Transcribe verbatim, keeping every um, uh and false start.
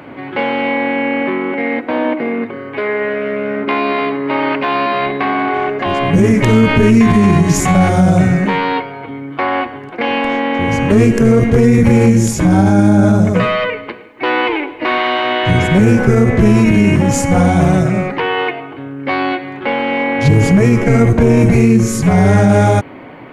Make a baby smile. Just make a baby smile. Just make a baby smile. Just make a baby smile.